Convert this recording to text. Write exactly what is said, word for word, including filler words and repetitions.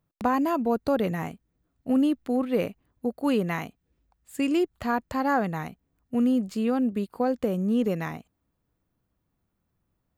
ᱵᱟᱱᱟ ᱵᱚᱛᱚᱨ ᱮᱱᱟᱭ ᱾ ᱩᱱᱤ ᱯᱩᱨ ᱨᱮ ᱩᱠᱩ ᱮᱱᱟᱭ ᱾ ᱥᱤᱞᱤᱯ ᱛᱷᱟᱨ ᱛᱷᱟᱨᱟᱣ ᱮᱱᱟᱭ ᱾ ᱩᱱᱤ ᱡᱤᱭᱚᱱ ᱵᱤᱠᱚᱞ ᱛᱮ ᱧᱤᱨ ᱮᱱᱟᱭ ᱾